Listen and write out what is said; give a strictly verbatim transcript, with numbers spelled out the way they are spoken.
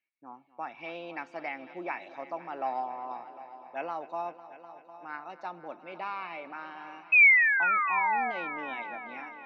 เนาะ ปล่อยให้นักแสดงผู้ใหญ่เขาต้องมารอ แล้วเราก็ มาก็จำบทไม่ได้ มาอ๊อง ๆ เหนื่อย ๆ แบบเนี้ย